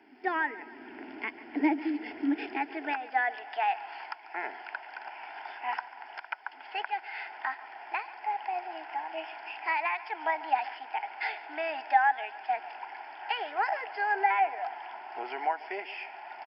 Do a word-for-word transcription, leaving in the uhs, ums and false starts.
Daughter. Uh, that's, that's a bad daughter cat. Hmm. Uh, think of, uh, that's not many daughters. Uh, that's a Monday I see that. Many daughters. That's, hey, what is the matter? Those are more fish.